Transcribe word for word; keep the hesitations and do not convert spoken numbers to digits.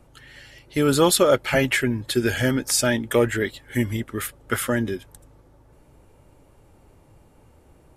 He was also a patron to the hermit Saint Godric, whom he befriended.